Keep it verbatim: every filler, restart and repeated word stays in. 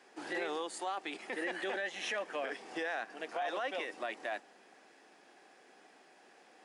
Yeah, a little sloppy. You didn't do it as your show car. Yeah, I like it like that.